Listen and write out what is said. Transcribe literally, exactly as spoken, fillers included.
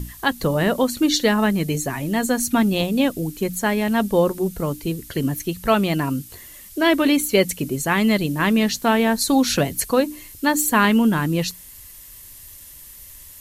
a to je osmišljavanje dizajna za smanjenje utjecaja na borbu protiv klimatskih promjena. Najbolji svjetski dizajneri namještaja su u Švedskoj na sajmu namještaja